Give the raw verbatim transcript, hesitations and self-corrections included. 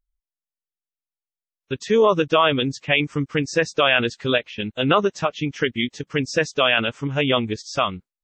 The two other diamonds came from Princess Diana's collection, another touching tribute to Princess Diana from her youngest son.